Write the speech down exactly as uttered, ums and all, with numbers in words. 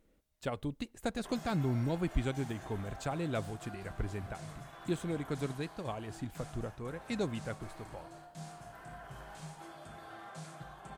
Ciao a tutti, state ascoltando un nuovo episodio del Commerciale La Voce dei Rappresentanti. Io sono Enrico Zorzetto, alias il Fatturatore, e do vita a questo pod.